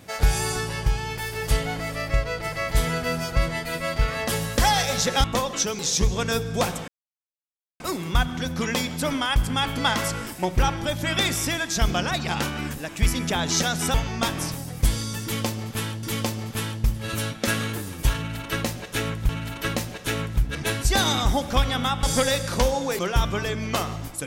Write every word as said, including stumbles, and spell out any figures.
Hey, j'ai un porte, je m'ouvre une boîte. Mat le coulis, tomate, mat, mat. Mon plat préféré, c'est le jambalaya. La cuisine cache un sans mat. Tiens, on cogne à ma peu les crocs et me lave les mains.